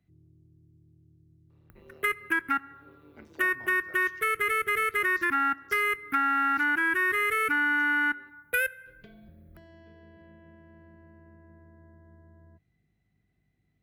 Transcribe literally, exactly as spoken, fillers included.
And formal